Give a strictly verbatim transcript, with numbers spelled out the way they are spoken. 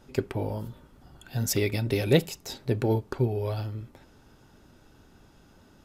på ens egen dialekt. Det beror på